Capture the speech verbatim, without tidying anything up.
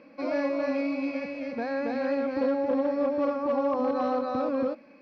मैं